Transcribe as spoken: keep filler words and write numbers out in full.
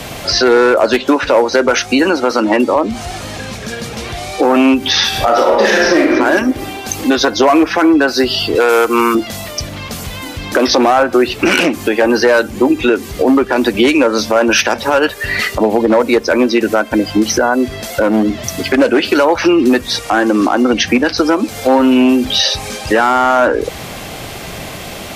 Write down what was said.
Das, äh, also ich durfte auch selber spielen, das war so ein Hand-on. Und also optisch hat es mir gefallen. Das hat so angefangen, dass ich ähm, ganz normal durch, durch eine sehr dunkle, unbekannte Gegend, also es war eine Stadt halt, aber wo genau die jetzt angesiedelt war, kann ich nicht sagen. Ähm, ich bin da durchgelaufen mit einem anderen Spieler zusammen und ja,